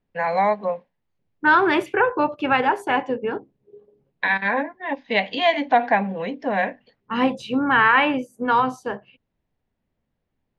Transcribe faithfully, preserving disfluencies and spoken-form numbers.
Não, logo. Não, nem se preocupe que vai dar certo, viu? Ah, minha filha. E ele toca muito, é? Ai, demais. Nossa.